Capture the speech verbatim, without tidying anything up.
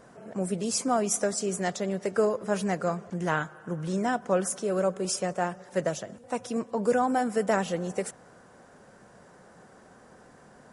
Mówiliśmy o istocie i znaczeniu tego ważnego dla Lublina, Polski, Europy i świata wydarzenia. Takim ogromem wydarzeń i tych